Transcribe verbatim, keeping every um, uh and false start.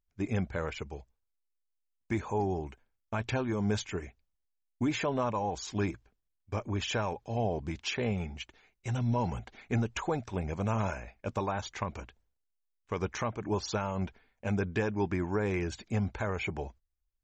the imperishable. Behold, I tell you a mystery. We shall not all sleep, but we shall all be changed in a moment, in the twinkling of an eye, at the last trumpet. For the trumpet will sound, and the dead will be raised imperishable,